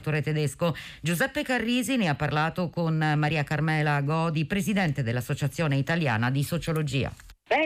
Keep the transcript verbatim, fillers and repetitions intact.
tedesco. Giuseppe Carrisi ne ha parlato con Maria Carmela Godi, presidente dell'Associazione Italiana di Sociologia.